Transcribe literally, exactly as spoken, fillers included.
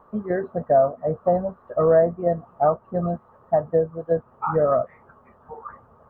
Years ago, a famous Arabian alchemist had visited Europe.